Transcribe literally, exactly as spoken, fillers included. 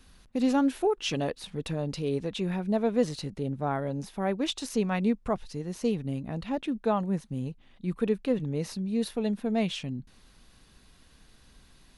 "It is unfortunate," returned he, "that you have never visited the environs, for I wish to see my new property this evening, and had you gone with me, you could have given me some useful information."